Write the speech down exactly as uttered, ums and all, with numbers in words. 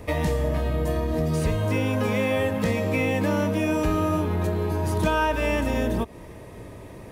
Sitting here thinking of you, striving and hoping.